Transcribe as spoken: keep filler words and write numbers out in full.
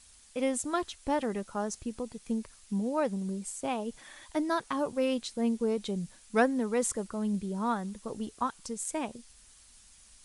It is much better to cause people to think more than we say, and not outrage language and run the risk of going beyond what we ought to say.